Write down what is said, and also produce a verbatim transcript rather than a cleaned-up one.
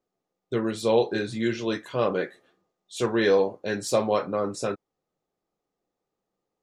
The result is usually comic, surreal, and somewhat nonsensical.